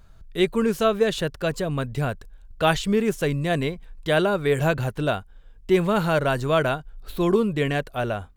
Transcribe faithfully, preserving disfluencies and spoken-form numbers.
एकोणिसाव्या शतकाच्या मध्यात काश्मिरी सैन्याने त्याला वेढा घातला तेव्हा हा राजवाडा सोडून देण्यात आला.